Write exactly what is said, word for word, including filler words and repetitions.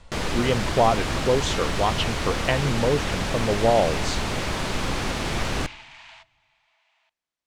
Rian plodded closer, watching for any motion from the walls.